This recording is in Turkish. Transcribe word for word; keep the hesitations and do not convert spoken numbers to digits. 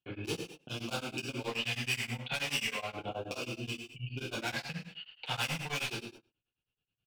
Ben bizim organize yumurtayla yiyorlar galiba. Yüzde denersin. Tahin boyası